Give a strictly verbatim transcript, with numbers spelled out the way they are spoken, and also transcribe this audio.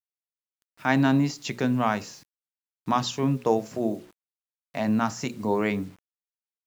Hainanese Chicken Rice Mushroom Tofu and Nasi Goreng